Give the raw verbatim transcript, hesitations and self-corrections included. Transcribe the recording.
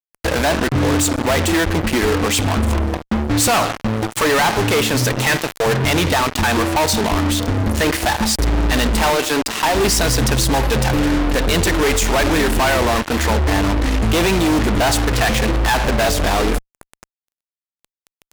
event reports right to your computer or smartphone. So, for your applications that can't afford any downtime or false alarms, think fast. An intelligent, highly sensitive smoke detector that integrates right with your fire alarm control panel, giving you the best protection at the best value.